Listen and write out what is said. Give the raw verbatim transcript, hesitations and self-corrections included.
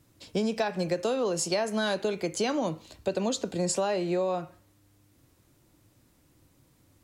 Я никак не готовилась, я знаю только тему, потому что принесла ее